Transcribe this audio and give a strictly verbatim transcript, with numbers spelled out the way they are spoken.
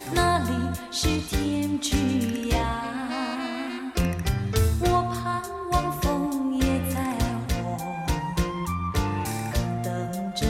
哪里是天之涯？我盼望枫叶再红，更等着